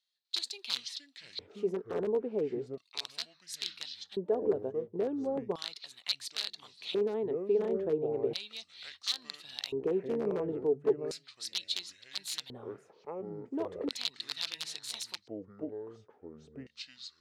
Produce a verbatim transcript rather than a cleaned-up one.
Just in case. Just in case. She's an animal behaviourist, author, speaker, and dog lover, known worldwide as an expert on canine and feline training and behaviour, and for her engaging and knowledgeable books, speeches, and seminars. Not content with having a successful books, speeches,